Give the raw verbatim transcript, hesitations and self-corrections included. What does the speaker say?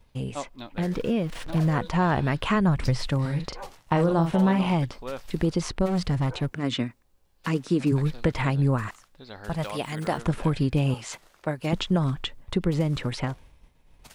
Oh, no, and if, no, in that time, I cannot restore it, I will offer my head to be disposed of at your pleasure. I give you the time you ask, but at the end of the forty days, forget not to present yourself.